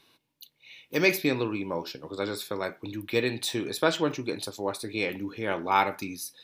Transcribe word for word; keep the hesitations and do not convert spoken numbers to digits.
it makes me a little emotional because I just feel like when you get into, especially once you get into foster care and you hear a lot of these